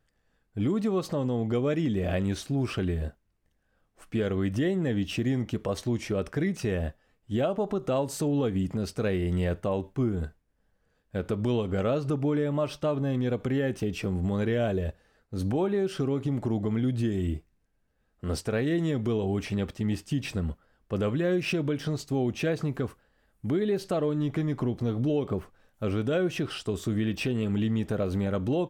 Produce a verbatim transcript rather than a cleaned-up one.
Люди в основном говорили, а не слушали. В первый день на вечеринке по случаю открытия я попытался уловить настроение толпы. Это было гораздо более масштабное мероприятие, чем в Монреале, с более широким кругом людей. Настроение было очень оптимистичным. Подавляющее большинство участников были сторонниками крупных блоков, ожидающих, что с увеличением лимита размера блока